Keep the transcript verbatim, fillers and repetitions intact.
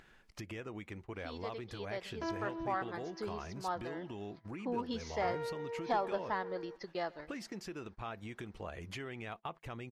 Together we can put our love into action to help people of all kinds build or rebuild their lives on the truth of God. Held the family together. Please consider the part you can play during our upcoming